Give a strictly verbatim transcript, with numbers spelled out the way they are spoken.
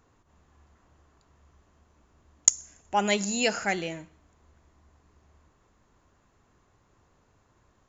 понаехали